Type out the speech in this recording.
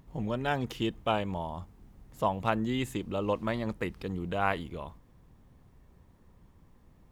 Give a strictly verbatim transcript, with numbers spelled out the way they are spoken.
ผมก็นั่งคิดไปหมอสองพันยี่สิบแล้วรถแม่งยังติดกันอยู่ได้อีกเหรอ